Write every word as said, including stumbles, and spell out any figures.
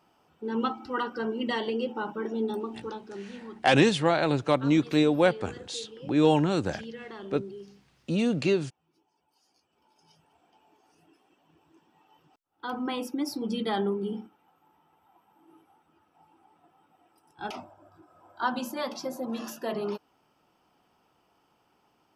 नमक थोड़ा कम ही डालेंगे, पापड़ में नमक थोड़ा कम ही होता है. And Israel has got nuclear weapons. We all know that. But you give. अब मैं इसमें सूजी डालूंगी. अब अब इसे अच्छे से मिक्स करेंगे.